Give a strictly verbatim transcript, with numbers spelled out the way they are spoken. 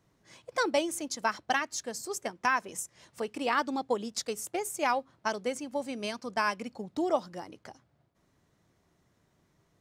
E também incentivar práticas sustentáveis, foi criada uma política especial para o desenvolvimento da agricultura orgânica.